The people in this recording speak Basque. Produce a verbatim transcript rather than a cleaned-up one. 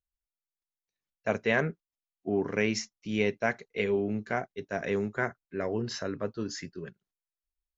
Tartean, Urreiztietak ehunka eta ehunka lagun salbatu zituen.